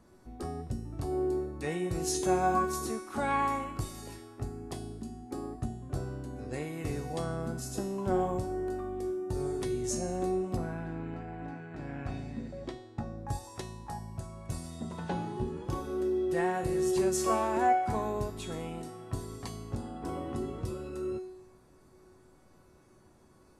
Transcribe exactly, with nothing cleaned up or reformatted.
Baby starts to cry. The lady wants to know the reason why. Daddy's just like Coltrane.